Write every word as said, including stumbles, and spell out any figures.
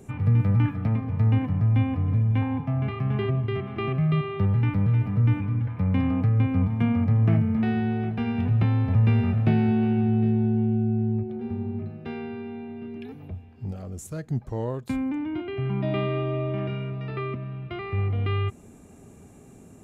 Now the second part.